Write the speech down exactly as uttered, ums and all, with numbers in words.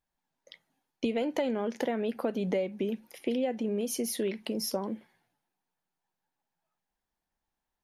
Diventa inoltre amico di Debbie, figlia di missus Wilkinson.